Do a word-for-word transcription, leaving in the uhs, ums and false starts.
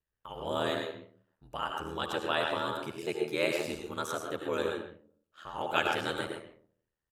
आवय, बाथरूमाच्या पायपांत कितले केंस शिरकून आसात तें पळय. हांव काडचें ना तें.